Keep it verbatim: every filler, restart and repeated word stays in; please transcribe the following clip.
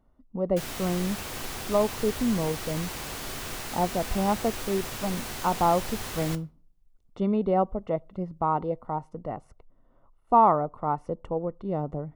with a strange, slow creeping motion, as a panther creeps when about to spring. Jimmie Dale projected his body across the desk, far across it toward the other.